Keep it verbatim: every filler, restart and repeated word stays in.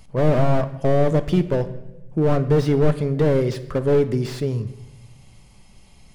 Where are all the people who on busy working days pervade these scenes?